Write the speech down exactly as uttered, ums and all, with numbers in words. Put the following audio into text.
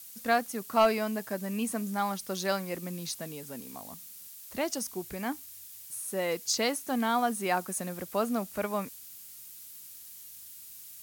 frustraciju kao i onda kada nisam znala što želim jer me ništa nije zanimalo. Treća skupina se često nalazi ako se ne prepozna u prvom